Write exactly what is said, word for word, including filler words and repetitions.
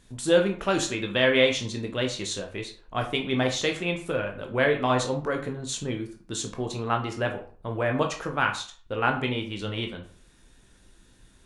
Observing closely the variations in the glacier surface, I think we may safely infer that where it lies unbroken and smooth, the supporting land is level, and where much crevassed, the land beneath is uneven.